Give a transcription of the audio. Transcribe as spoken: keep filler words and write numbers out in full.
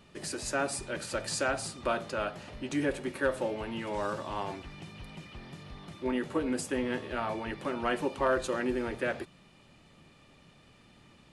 a success, a success, but uh, you do have to be careful when you're um, when you're putting this thing, uh, when you're putting rifle parts or anything like that.